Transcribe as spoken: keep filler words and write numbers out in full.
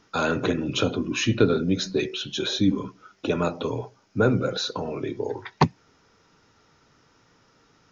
Ha anche annunciato l'uscita del mixtape successivo, chiamato "Members Only Vol.